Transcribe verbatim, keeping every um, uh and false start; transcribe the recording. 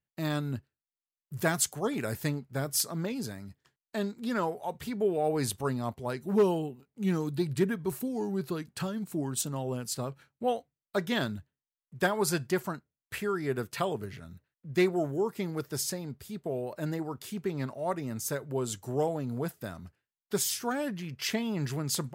And that's great. I think that's amazing. And, you know, people always bring up like, well, you know, they did it before with like Time Force and all that stuff. Well, again, that was a different period of television. They were working with the same people and they were keeping an audience that was growing with them. The strategy changed when some,